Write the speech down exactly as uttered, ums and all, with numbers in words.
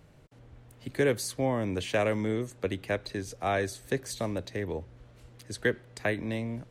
He could have sworn the shadow moved, but he kept his eyes fixed on the table, his grip tightening